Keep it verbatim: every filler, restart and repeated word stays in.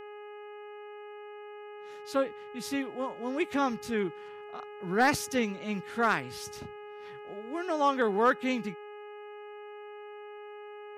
So, you see, when we come to uh, resting in Christ, we're no longer working to